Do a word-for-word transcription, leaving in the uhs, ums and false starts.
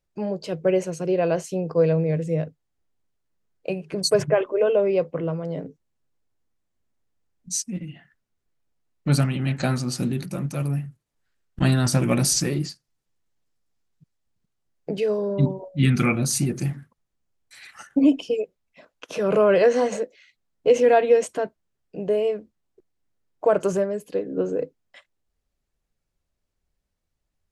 mucha pereza salir a las cinco de la universidad. Eh, que, pues cálculo lo veía por la mañana. Sí, pues a mí me cansa salir tan tarde. Mañana salgo a las seis y, Yo, y entro a las siete. qué, qué horror, o sea, ese, ese horario está de cuarto semestre, no sé.